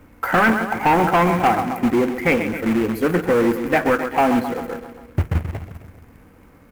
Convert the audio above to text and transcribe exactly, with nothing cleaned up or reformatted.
Current Hong Kong time can be obtained from the observatory's network time server.